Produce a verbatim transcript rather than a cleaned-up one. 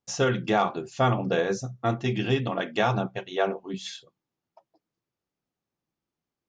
Seule garde finlandaise intégrée dans la garde impériale russe.